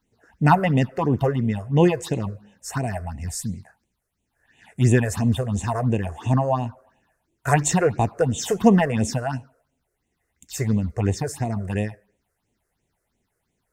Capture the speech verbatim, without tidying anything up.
남의 맷돌을 돌리며 노예처럼 살아야만 했습니다. 이전에 삼손은 사람들의 환호와 갈채를 받던 슈퍼맨이었으나 지금은 블레셋 사람들의